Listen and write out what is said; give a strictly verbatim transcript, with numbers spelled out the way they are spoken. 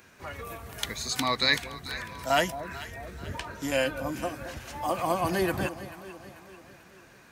What's the smile, Dave? Hey? Yeah, I'm, I, I, I need a bit.